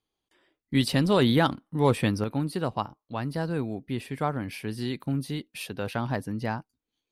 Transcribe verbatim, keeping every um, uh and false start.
与前作一样，若选择攻击的话，玩家队伍必须抓准时机攻击，使得伤害增加。